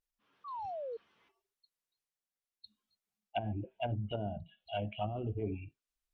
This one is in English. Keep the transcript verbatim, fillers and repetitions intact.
And at that, I turned away.